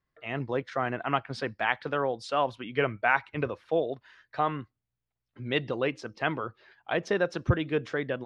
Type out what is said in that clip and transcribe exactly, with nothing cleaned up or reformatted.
and Blake Treinen, I'm not going to say back to their old selves, but you get them back into the fold come mid to late September, I'd say that's a pretty good trade deadline